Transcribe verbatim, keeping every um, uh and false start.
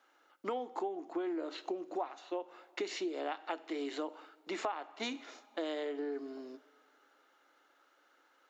non con quel sconquasso che si era atteso. Difatti eh,